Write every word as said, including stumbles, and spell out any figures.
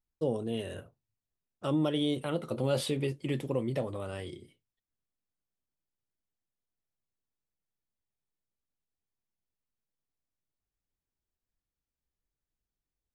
そうね。あんまり、あなたが友達いるところを見たことがない。